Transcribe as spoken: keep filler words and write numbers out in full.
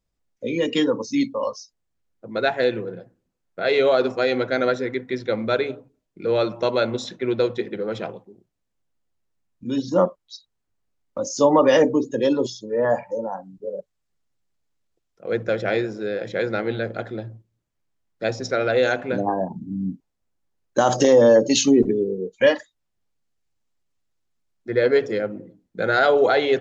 هي كده بسيطة أصلا. طب ما ده حلو ده. في اي وقت في اي مكان يا باشا تجيب كيس جمبري، اللي هو الطبق النص كيلو ده، وتقلب يا باشا على طول. بالظبط. بس هما بيحبوا يستغلوا السياح هنا عندنا. طب انت مش عايز مش عايز نعمل لك اكله؟ مش عايز تسال على اي لا اكله؟ يعني، تعرف ت- تشوي فراخ؟ دي لعبتي يا ابني، ده انا او اي